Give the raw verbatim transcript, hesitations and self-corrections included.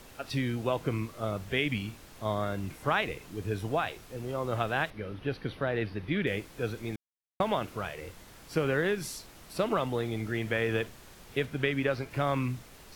to welcome a baby on Friday with his wife, and we all know how that goes. Just because Friday's the due date doesn't mean they'll come on Friday. So there is some rumbling in Green Bay that if the baby doesn't come